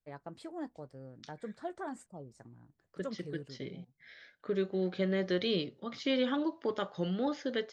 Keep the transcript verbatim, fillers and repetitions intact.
약간 피곤했거든. 나 좀 털털한 스타일이잖아. 그 좀 그치, 그치. 게으르고. 그리고 걔네들이 확실히 한국보다 겉모습에